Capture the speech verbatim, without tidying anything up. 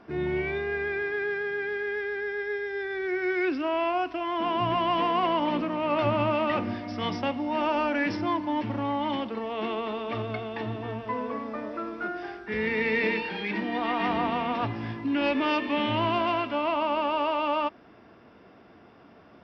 Savoir et sans comprendre, écris-moi, ne m'abandonne